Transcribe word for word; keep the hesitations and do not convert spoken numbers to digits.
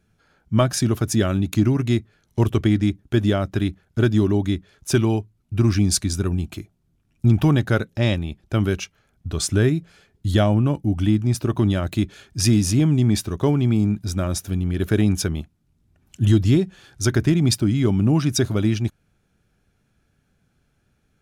Maksilofacialni kirurgi, ortopedi, pediatri, radiologi, celo družinski zdravniki. In to ne kar eni, temveč doslej javno ugledni strokovnjaki z izjemnimi strokovnimi in znanstvenimi referencami. Ljudje, za katerimi stojijo množice hvaležnih